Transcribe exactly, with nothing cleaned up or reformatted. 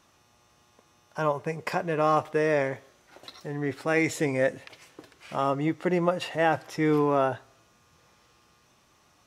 I don't think cutting it off there and replacing it, um, you pretty much have to uh,